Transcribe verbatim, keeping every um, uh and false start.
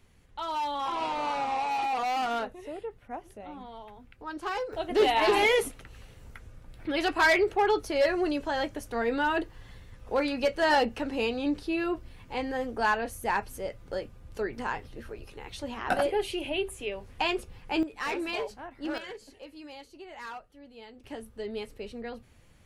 Oh, so depressing. Aww. One time, Look at there's, there's, there's a part in Portal two when you play like the story mode, where you get the companion cube, and then GLaDOS zaps it like three times before you can actually have it. Because she hates you. And and I managed. You managed if you managed to get it out through the end because the Emancipation Girls